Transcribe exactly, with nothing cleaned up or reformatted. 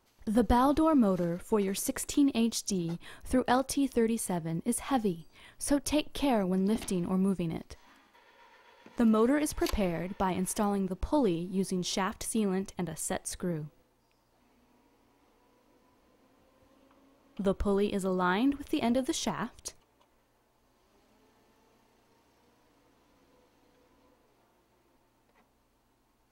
The Baldor motor for your sixteen H D through L T thirty-seven is heavy, so take care when lifting or moving it. The motor is prepared by installing the pulley using shaft sealant and a set screw. The pulley is aligned with the end of the shaft.